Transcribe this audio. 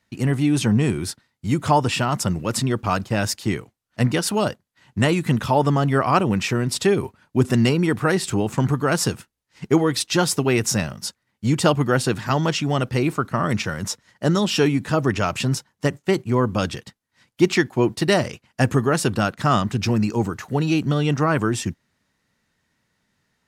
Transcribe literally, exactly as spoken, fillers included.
Interviews or news, you call the shots on what's in your podcast queue. And guess what? Now you can call them on your auto insurance too with the Name Your Price tool from Progressive. It works just the way it sounds. You tell Progressive how much you want to pay for car insurance, and they'll show you coverage options that fit your budget. Get your quote today at Progressive dot com to join the over twenty-eight million drivers who...